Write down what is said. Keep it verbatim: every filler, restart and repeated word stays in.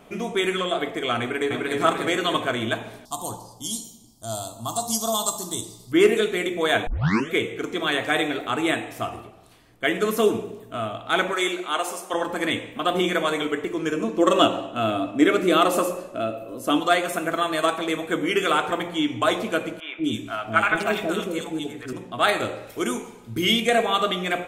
ഹിന്ദു പേരുകളുള്ള വ്യക്തികളാണ്. ഇവരുടെ ഇവരുടെ യഥാർത്ഥ പേര് നമുക്കറിയില്ല. അപ്പോൾ ഈ മത തീവ്രവാദത്തിന്റെ വേരുകൾ തേടിപ്പോയാൽ ഒക്കെ കൃത്യമായ കാര്യങ്ങൾ അറിയാൻ സാധിക്കും. കഴിഞ്ഞ ദിവസവും ആലപ്പുഴയിൽ ആർ എസ് എസ് പ്രവർത്തകനെ മതഭീകരവാദികൾ വെട്ടിക്കൊന്നിരുന്നു. തുടർന്ന് നിരവധി ആർ എസ് എസ് സാമുദായിക സംഘടനാ നേതാക്കളുടെയും ഒക്കെ വീടുകൾ ആക്രമിക്കുകയും ബൈക്ക് കത്തിക്കുകയും. അതായത് ഒരു ഭീകരവാദം ഇങ്ങനെ